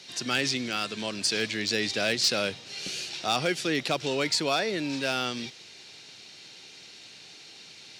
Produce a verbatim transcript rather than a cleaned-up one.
It's amazing uh, the modern surgeries these days. So uh, hopefully a couple of weeks away, and um,